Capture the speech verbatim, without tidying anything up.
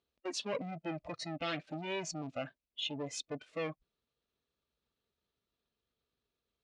"It's what you've been putting by for years, Mother," she whispered, "for